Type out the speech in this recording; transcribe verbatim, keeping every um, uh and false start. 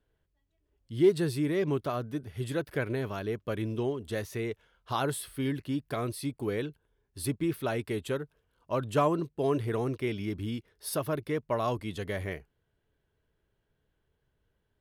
یہ جزیرے متعدد ہجرت کرنے والے پرندوں جیسے ہارسفیلڈ کی کانسی کویل، زپی فلائی کیچر اور جاون پونڈ ہیرون کے لیے بھی سفر کے پڑاؤ کی جگہ ہیں۔